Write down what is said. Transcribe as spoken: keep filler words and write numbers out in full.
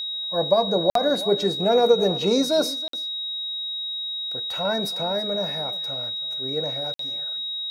or above the waters, which is none other than Jesus, for time's time and a half time, three and a half years.